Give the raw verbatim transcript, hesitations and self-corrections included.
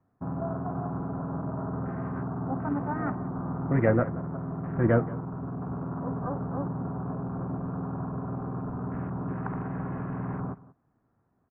Open the back. There we go, look. There we go. Oh, oh, oh.